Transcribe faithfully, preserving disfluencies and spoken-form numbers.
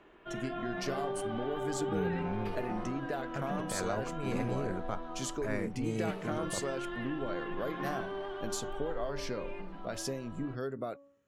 to get your jobs more visibility at Indeed dot com slash Blue Wire. Just go to Indeed dot com slash Blue Wire right now and support our show by saying you heard about